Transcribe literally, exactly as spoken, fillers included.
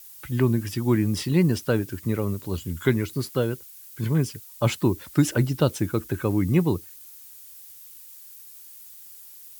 определенной категории населения ставят их в неравное положение? Конечно, ставят. Понимаете? А что? То есть агитации как таковой не было.